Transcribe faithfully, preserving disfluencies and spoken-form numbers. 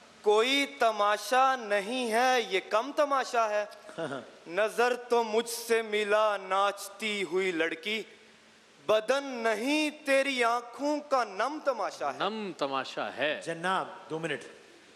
कोई तमाशा नहीं है ये कम तमाशा है। नजर तो मुझसे मिला नाचती हुई लड़की, बदन नहीं तेरी आंखों का नम तमाशा है। नम तमाशा है जनाब। दो मिनट।